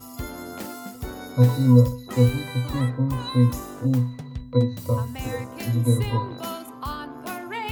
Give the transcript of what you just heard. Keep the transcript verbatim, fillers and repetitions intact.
Афина, скажи, какие функции у приставки Sberbox?